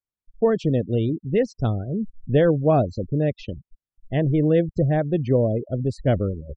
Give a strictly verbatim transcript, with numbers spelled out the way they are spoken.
Fortunately, this time, there was a connection, and he lived to have the joy of discovering it.